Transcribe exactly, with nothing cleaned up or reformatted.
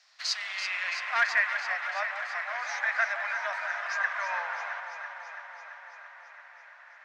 Άσια είναι προφανώς, είχαν πολλούς βαθμούς και πιο